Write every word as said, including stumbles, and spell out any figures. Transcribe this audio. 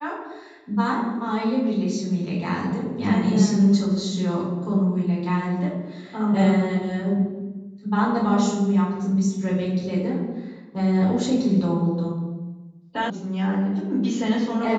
Ben aile birleşimiyle geldim. Yani eşimin Hımm. çalışıyor konumuyla geldim. Anladım. Eee, ben de başvurumu yaptım, bir süre bekledim. Eee, o şekilde oldu. Yani, değil mi? bir sene sonra